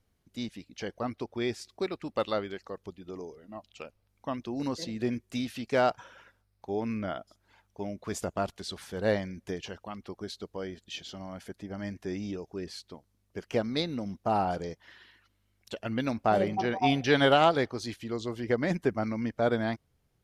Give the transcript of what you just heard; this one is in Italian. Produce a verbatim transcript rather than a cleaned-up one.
identifichi, cioè quanto questo, quello tu parlavi del corpo di dolore, no? Cioè quanto uno si identifica con, con questa parte sofferente, cioè quanto questo poi dice sono effettivamente io questo, perché a me non pare, cioè a me non pare in, ge- in generale così filosoficamente, ma non mi pare neanche